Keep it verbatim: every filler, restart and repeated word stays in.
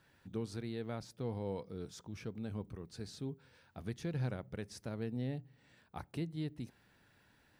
dozrieva z toho skúšobného procesu a večer hrá predstavenie a keď je tých